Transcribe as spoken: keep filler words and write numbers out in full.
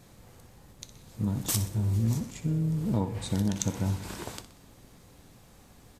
Macho, macho. Oh, sorry, not chapel.